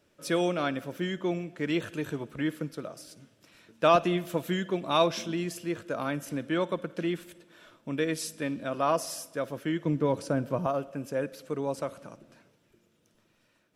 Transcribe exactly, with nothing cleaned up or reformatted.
eine Verfügung gerichtlich überprüfen zu lassen. Da die Verfügung ausschließlich der einzelne Bürger betrifft und es den Erlass der Verfügung durch sein Verhalten selbst verursacht hat.